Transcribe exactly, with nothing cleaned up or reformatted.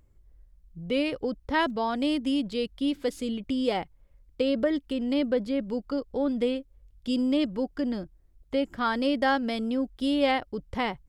दे उत्थै बौह्ने दी जेह्की फैसिलिटी ऐ टेबल किन्ने बजे बुक होंदे किन्ने बुक न ते खाने दा मेन्यू केह् ऐ उत्थै